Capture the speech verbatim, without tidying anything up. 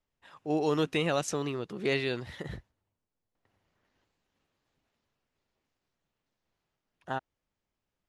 Ou, ou não tem relação nenhuma, tô viajando.